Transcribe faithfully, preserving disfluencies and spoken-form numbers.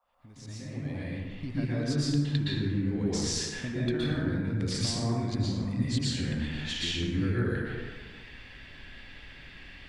In the same way, he had listened to the new voice and determined that the song of his own instrument should be heard.